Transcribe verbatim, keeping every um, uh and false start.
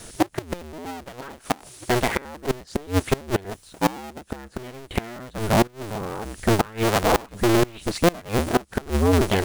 What could be more delightful than to have in the same few minutes all the fascinating terrors and goings on combined with all the security of coming home again?